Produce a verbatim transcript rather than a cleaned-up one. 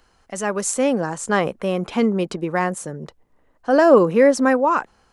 As I was saying last night, they intend me to be ransomed. Hello, here is my watch.